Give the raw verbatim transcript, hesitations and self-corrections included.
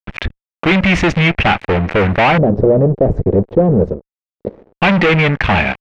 Greenpeace's new platform for environmental and investigative journalism. I'm Damien Kaya,